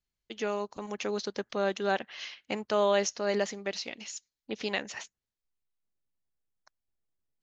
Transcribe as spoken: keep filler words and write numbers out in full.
Yo con mucho gusto te puedo ayudar en todo esto de las inversiones y finanzas.